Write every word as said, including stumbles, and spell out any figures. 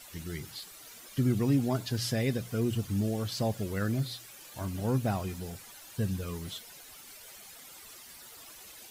degrees. Do we really want to say that those with more self-awareness are more valuable than those